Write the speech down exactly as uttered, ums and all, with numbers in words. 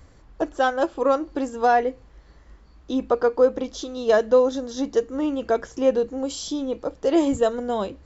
отца на фронт призвали, и по какой причине я должен жить отныне как следует мужчине, повторяй за мной.